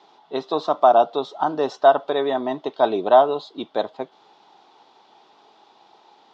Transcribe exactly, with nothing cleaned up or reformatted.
Estos aparatos han de estar previamente calibrados y perfectamente